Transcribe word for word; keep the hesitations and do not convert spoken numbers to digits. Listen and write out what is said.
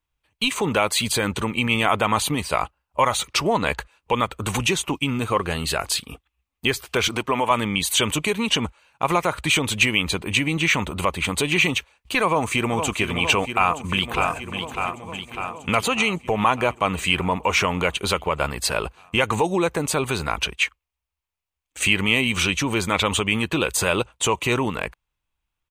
i Fundacji Centrum imienia Adama Smitha oraz członek ponad dwudziestu innych organizacji. Jest też dyplomowanym mistrzem cukierniczym, a w latach tysiąc dziewięćset dziewięćdziesiątym do dwa tysiące dziesiątego kierował firmą cukierniczą A. Blickla. Na co dzień pomaga pan firmom osiągać zakładany cel. Jak w ogóle ten cel wyznaczyć? W firmie i w życiu wyznaczam sobie nie tyle cel, co kierunek.